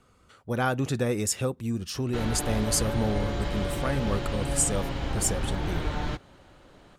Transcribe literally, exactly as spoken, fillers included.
What I'll do today is help you to truly understand yourself more within the framework of self-perception theory.